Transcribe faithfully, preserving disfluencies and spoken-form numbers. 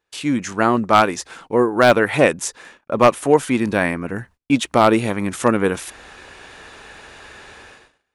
huge round bodies, or rather heads, about four feet in diameter, each body having in front of it a